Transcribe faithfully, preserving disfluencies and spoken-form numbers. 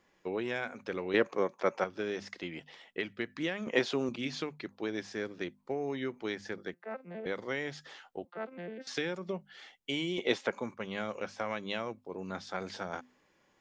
Lo voy a te lo voy a pro tratar de describir. El pepián es un guiso que puede ser de pollo, puede ser de carne de res o carne de cerdo, y está acompañado está bañado por una salsa